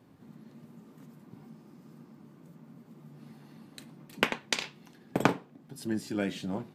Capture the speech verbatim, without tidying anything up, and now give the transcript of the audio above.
Put some insulation on.